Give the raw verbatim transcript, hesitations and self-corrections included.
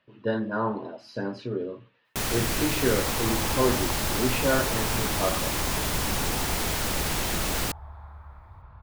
then known as San-Cyril, it features Electrolytes Richard Anthony Parker.